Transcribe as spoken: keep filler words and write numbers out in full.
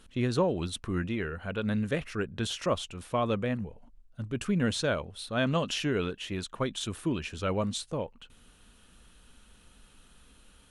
She has always, poor dear, had an inveterate distrust of Father Benwell, and between ourselves, I am not sure that she is quite so foolish as I once thought.